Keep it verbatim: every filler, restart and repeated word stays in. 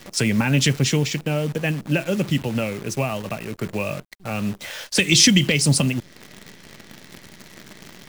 So your manager for sure should know, but then let other people know as well about your good work. Um, so it should be based on something